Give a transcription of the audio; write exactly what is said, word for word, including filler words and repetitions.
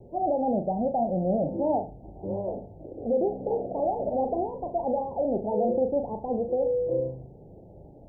Kan udah mau nikah nih tahun ini. Nah. Hmm. Jadi terus kalian datangnya pakai ada ini seragam khusus apa gitu?